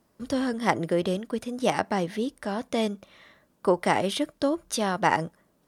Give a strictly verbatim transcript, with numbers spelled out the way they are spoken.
Chúng tôi hân hạnh gửi đến quý thính giả bài viết có tên Củ cải rất tốt cho bạn.